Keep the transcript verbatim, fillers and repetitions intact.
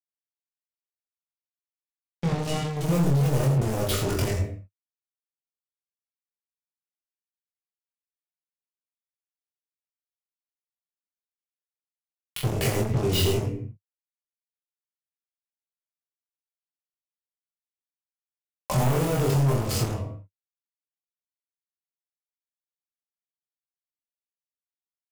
이런 문제는 내가 좋게 오케이 보이시 거울에도 상관없어.